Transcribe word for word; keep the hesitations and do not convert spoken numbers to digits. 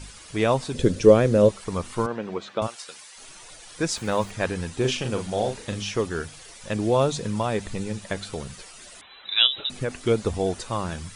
We also took dry milk from a farm in Wisconsin. This milk had an addition of malt and sugar, and was, in my opinion, excellent. It kept good the whole time,